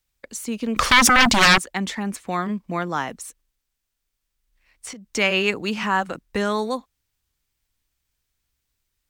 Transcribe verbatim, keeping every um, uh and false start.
so you can close more deals and transform more lives. Today we have Bill